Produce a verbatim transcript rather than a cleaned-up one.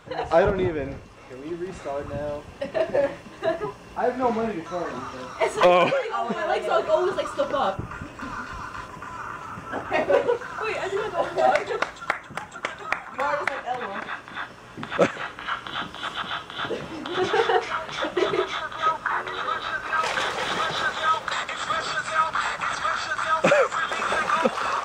I don't even. Can we restart now? I have no money to start anything. It's like, oh. Like, my legs like always like stuff up. Wait, I do have a plug. Mars like Ella.